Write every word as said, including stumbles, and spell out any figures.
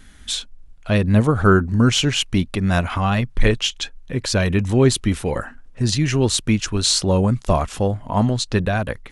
I had never heard Mercer speak in that high-pitched, excited voice before. His usual speech was slow and thoughtful, almost didactic.